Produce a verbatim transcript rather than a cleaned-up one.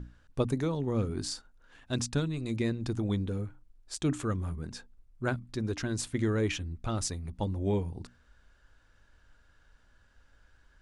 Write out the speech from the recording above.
But the girl rose, and turning again to the window, stood for a moment, wrapped in the transfiguration passing upon the world.